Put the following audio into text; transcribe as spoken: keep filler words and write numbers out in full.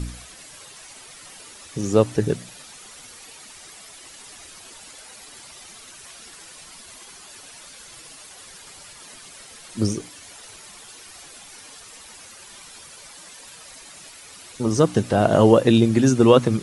بالظبط كده. بز- بالظبط. انت هو الانجليزي دلوقتي